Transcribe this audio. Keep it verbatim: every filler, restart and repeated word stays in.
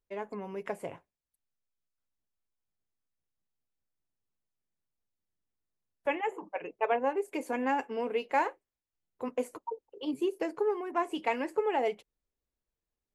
Era como muy casera. Suena súper rica. La verdad es que suena muy rica. Com- Es como, insisto, es como muy básica, no es como la del